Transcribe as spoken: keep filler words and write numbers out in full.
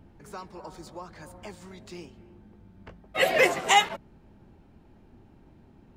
Example of his workers every day.